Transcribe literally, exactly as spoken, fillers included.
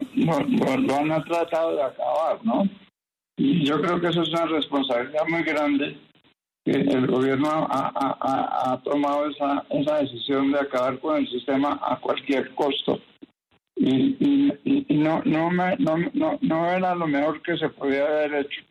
lo, lo, lo han tratado de acabar, ¿no? Y yo creo que eso es una responsabilidad muy grande, que el gobierno ha, ha, ha tomado esa, esa decisión de acabar con el sistema a cualquier costo. Y, y, y no, no, me, no, no, no era lo mejor que se podía haber hecho.